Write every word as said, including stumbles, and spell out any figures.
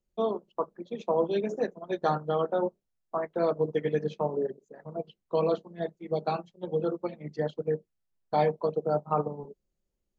তো সবকিছুই সহজ হয়ে গেছে, তোমাদের গান গাওয়াটাও অনেকটা বলতে গেলে যে সহজ হয়ে গেছে। এখন আর গলা শুনে আর কি বা গান শুনে বোঝার উপায় নেই যে আসলে গায়ক কতটা ভালো